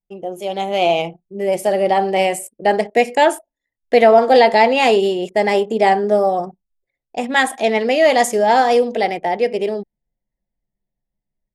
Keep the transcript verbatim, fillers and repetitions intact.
intenciones de, de ser grandes, grandes pescas, pero van con la caña y están ahí tirando. Es más, en el medio de la ciudad hay un planetario que tiene un